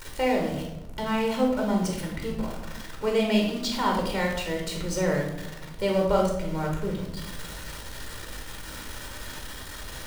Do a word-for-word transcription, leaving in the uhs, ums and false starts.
fairly, and I hope among different people, where they may each have a character to preserve, they will both be more prudent.